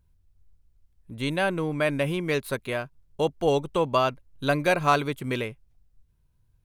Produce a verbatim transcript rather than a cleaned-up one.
ਜਿਨ੍ਹਾਂ ਨੂੰ ਮੈਂ ਨਹੀਂ ਮਿਲ ਸਕਿਆ, ਉਹ ਭੋਗ ਤੋਂ ਬਾਅਦ ਲੰਗਰ ਹਾਲ ਵਿਚ ਮਿਲੇ.